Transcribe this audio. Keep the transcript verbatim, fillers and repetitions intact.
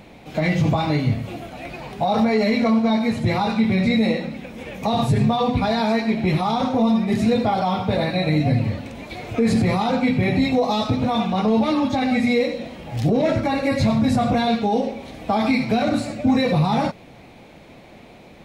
कहीं छुपा नहीं है। और मैं यही कहूंगा कि इस बिहार की बेटी ने अब जिम्मा उठाया है कि बिहार को हम निचले पायदान पे रहने नहीं देंगे। तो इस बिहार की बेटी को आप इतना मनोबल ऊंचा कीजिए वोट करके छब्बीस अप्रैल को, ताकि गर्व पूरे भारत